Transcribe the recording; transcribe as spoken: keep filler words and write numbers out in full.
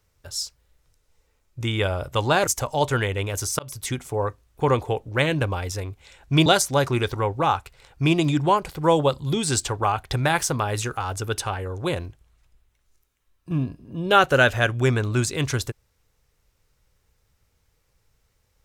The, uh, the latter to alternating as a substitute for quote-unquote randomizing, mean less likely to throw rock, meaning you'd want to throw what loses to rock to maximize your odds of a tie or win. N- not that I've had women lose interest in